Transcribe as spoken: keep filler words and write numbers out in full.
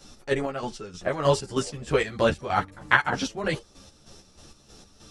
anyone else is. Everyone else is listening to it in Bliss, but I, I, I just want to